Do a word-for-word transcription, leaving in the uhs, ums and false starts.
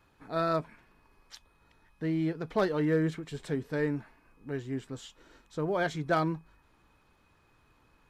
Uh, the the plate I used, which is too thin, was useless. So what I actually done